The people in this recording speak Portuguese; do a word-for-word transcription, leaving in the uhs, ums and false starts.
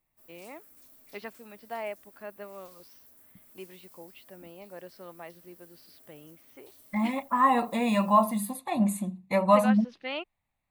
E eu já fui muito da época dos livros de coach também, agora eu sou mais do livro do suspense. É, ah, eu, ei, eu gosto de suspense. Eu Você gosto gosta de suspense?